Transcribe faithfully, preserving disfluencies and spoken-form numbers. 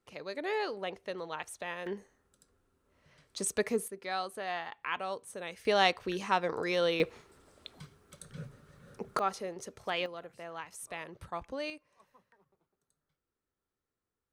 Okay, we're gonna lengthen the lifespan just because the girls are adults and I feel like we haven't really gotten to play a lot of their lifespan properly.